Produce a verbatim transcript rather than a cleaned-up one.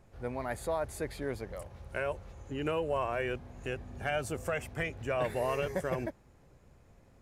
than when I saw it six years ago. Well, you know why. It, it has a fresh paint job on it from